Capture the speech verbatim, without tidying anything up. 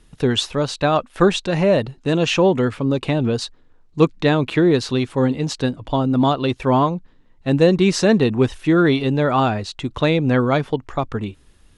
Authors thrust out first a head, then a shoulder from the canvas, looked down curiously for an instant upon the motley throng, and then descended with fury in their eyes to claim their rifled property.